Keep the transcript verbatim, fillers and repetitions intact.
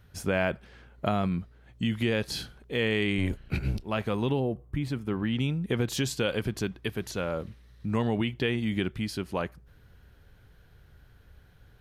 is that um, you get a like a little piece of the reading. If it's just a, if it's a if it's a normal weekday, you get a piece of like